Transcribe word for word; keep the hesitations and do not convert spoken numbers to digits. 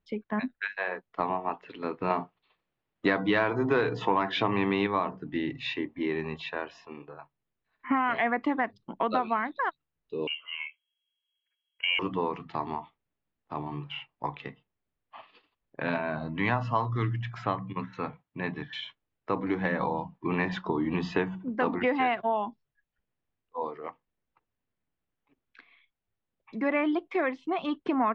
gerçekten. Evet, tamam hatırladım. Ya bir yerde de son akşam yemeği vardı bir şey bir yerin içerisinde. Ha, Yani evet evet, o da var da. doğru doğru, doğru, tamam. Tamamdır. Okey. Ee, Dünya Sağlık Örgütü kısaltması nedir? W H O, UNESCO, UNICEF, W T O. W H O. Doğru. Görelilik teorisine ilk kim ortaya